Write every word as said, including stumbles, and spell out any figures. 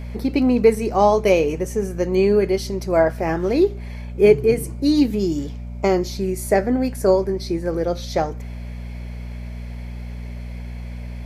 Keeping me busy all day. This is the new addition to our family. It is Evie, and she's seven weeks old and she's a little Sheltie.